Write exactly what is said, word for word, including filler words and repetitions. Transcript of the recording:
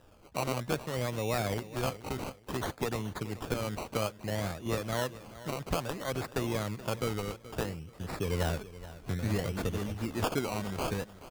I mean, I'm definitely on the way. Just, just getting to return strike now. Yeah, no, I'm coming. I'll just be um, above a thing instead of out. You know, yeah, you, you just put it on in a set.